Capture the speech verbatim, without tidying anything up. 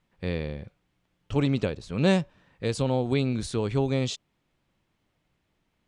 えー、鳥みたいですよね。えー、そのウィングスを表現し